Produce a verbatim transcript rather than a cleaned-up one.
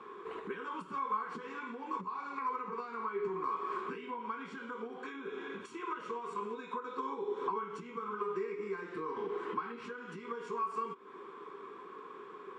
വേദപുസ്തക ഭാഷയിൽ മൂന്ന് ഭാഗങ്ങൾ അവന് പ്രധാനമായിട്ടുണ്ട്. ദൈവം മനുഷ്യന്റെ മൂക്കിൽ ജീവശ്വാസം ഊതിക്കൊടുത്തു, അവൻ ജീവനുള്ള ദേഹിയായി തീർന്നു. മനുഷ്യൻ ജീവശ്വാസം